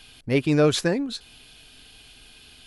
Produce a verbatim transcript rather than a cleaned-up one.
making those things?